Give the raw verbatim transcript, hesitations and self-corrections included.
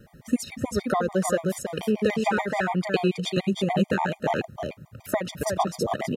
These people, regardless of their background, age, anything like that, that, like, friendships possible.